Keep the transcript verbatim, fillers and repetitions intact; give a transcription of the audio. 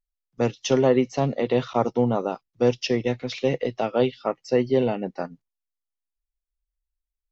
Bertsolaritzan ere jarduna da, bertso irakasle eta gai-jartzaile lanetan.